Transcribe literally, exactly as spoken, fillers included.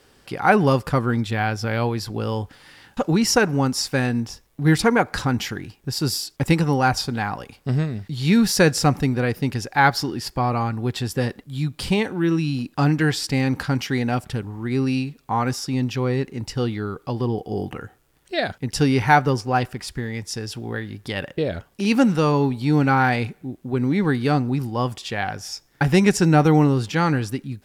I love covering jazz. I always will. We said once, Sven, we were talking about country. This is, I think, in the last finale. Mm-hmm. You said something that I think is absolutely spot on, which is that you can't really understand country enough to really honestly enjoy it until you're a little older. Yeah. Until you have those life experiences where you get it. Yeah. Even though you and I, when we were young, we loved jazz. I think it's another one of those genres that you